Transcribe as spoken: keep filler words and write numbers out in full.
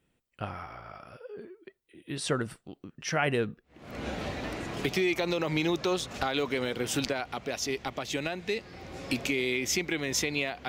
uh, sort of try to. Estoy dedicando unos minutos a algo que me resulta apasionante y que siempre me enseña